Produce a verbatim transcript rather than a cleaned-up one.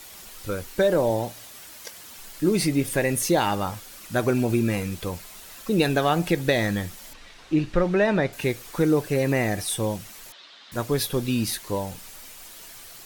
però lui si differenziava da quel movimento, quindi andava anche bene. Il problema è che quello che è emerso da questo disco